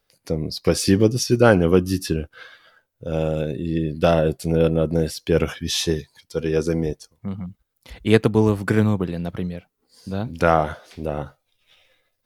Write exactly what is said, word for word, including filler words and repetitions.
там спасибо, до свидания, водителю. И да, это, наверное, одна из первых вещей, которые я заметил. Угу. И это было в Гренобле, например, да? Да, да.